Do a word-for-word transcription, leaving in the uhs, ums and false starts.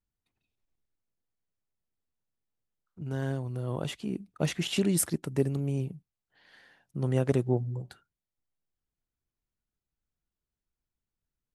Não, não. Acho que, acho que o estilo de escrita dele não me, não me agregou muito.